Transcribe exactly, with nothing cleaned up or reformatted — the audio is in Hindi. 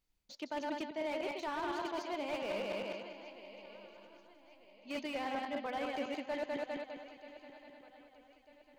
उसके पास में कितने रह गए? चार उसके पास में रह गए। ये तो यार आपने बड़ा ही डिफिकल्ट